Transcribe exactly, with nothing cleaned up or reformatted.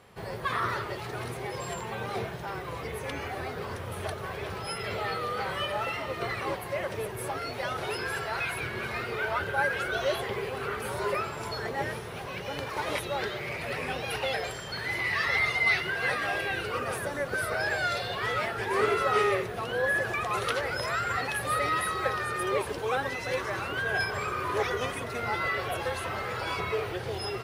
Playground.